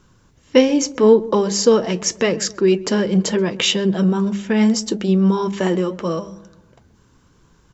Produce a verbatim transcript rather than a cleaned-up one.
Facebook also expects greater interaction among friends to be more valuable.